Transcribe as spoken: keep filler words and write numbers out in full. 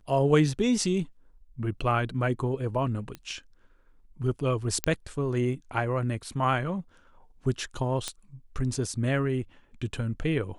"Always busy," replied Michael Ivanovich, with a respectfully ironic smile, which caused Princess Mary to turn pale.